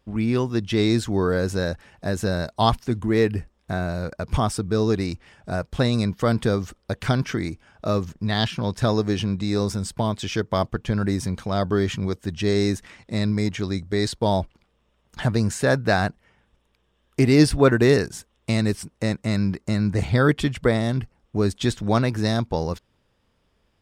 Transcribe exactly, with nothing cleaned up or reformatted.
real the Jays were as a as a off the grid uh, a possibility, uh, playing in front of a country of national television deals and sponsorship opportunities in collaboration with the Jays and Major League Baseball. Having said that, it is what it is, and it's and and and the Heritage brand was just one example of